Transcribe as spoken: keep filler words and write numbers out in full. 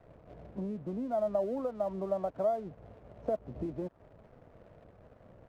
ny dinina nanana olana amin'olo anankiray tsy aty be